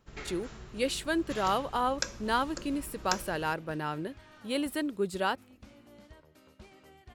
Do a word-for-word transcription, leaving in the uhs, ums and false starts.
چوٗ یشونت راو آو ناوٕ کِنہِ سپہ سالار بناونہٕ ییٚلہِ زن گجرات۔